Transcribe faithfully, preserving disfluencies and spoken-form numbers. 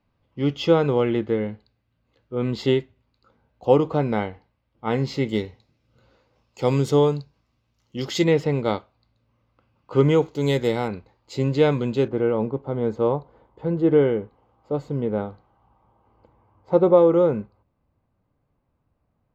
유치한 원리들, 음식, 거룩한 날, 안식일, 겸손, 육신의 생각, 금욕 등에 대한 진지한 문제들을 언급하면서 편지를 썼습니다. 사도 바울은